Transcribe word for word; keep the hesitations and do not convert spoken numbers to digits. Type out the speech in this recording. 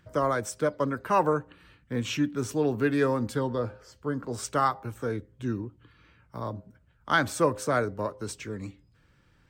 Thought I'd step undercover and shoot this little video until the sprinkles stop if they do. Um, I am so excited about this journey.